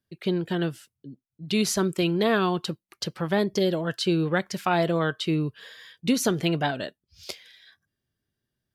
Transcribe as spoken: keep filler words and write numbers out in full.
you can kind of do something now to, to prevent it or to rectify it or to do something about it.